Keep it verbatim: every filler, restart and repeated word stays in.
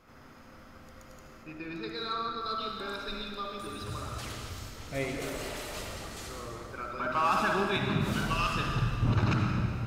Si te hubiese quedado también, en vez de seguir papi, te hubiese matado. Ahí. No hay para base, Cookie. No hay para base.